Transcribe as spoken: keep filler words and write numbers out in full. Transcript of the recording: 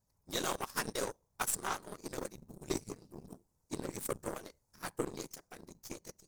ñalawma hande o asmanu ina waɗi duule henndundu ina wifa doole ha tonne capanɗe jeetati